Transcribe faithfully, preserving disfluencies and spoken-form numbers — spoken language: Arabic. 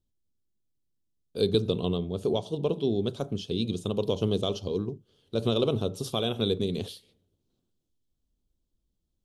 جدا انا موافق، واعتقد برضه مدحت مش هيجي، بس انا برضه عشان ما يزعلش هقول له. لكن غالبا هتصف علينا احنا الاثنين يعني.